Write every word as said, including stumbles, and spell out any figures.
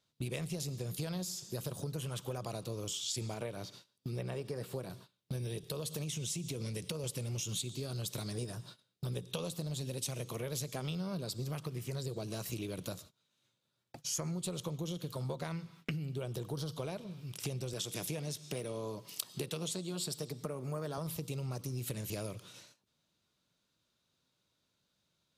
vivencias, intenciones de hacer juntos una escuela para todos, sin barreras, donde nadie quede fuera, donde todos tenéis un sitio, donde todos tenemos un sitio a nuestra medida, donde todos tenemos el derecho a recorrer ese camino en las mismas condiciones de igualdad y libertad. Son muchos los concursos que convocan durante el curso escolar, cientos de asociaciones, pero de todos ellos, este que promueve la ONCE tiene un matiz diferenciador.